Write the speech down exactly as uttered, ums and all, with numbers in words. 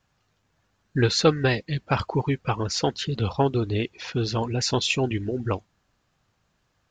Le sommet est parcouru par un sentier de randonnée faisant l'ascension du mont Blanc.